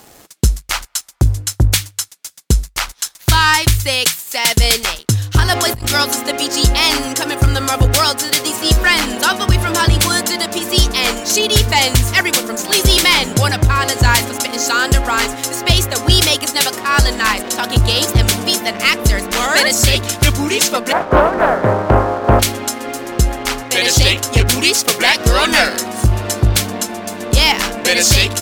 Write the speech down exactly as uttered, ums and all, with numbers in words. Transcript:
Five, six, seven, eight. Holla boys and girls, it's the B G N. Coming from the Marvel world to the D C friends. All the way from Hollywood to the P C N. She defends everyone from sleazy men. Won't apologize for spitting Shonda rhymes. The space that we make is never colonized. Talking games and movies and actors. Word? Better shake your booties for black girl nerds. Better shake your booties for black girl nerds. Yeah, better shake